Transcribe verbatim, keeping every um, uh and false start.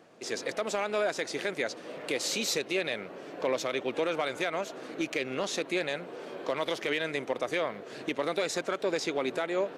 Estamos hablando de las exigencias que sí se tienen con los agricultores valencianos y que no se tienen con otros que vienen de importación. Y por tanto ese trato desigualitario